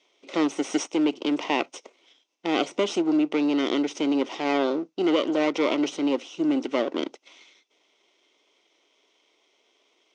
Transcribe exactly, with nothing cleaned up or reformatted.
comes to systemic impact, uh, especially when we bring in an understanding of how, you know, that larger understanding of human development.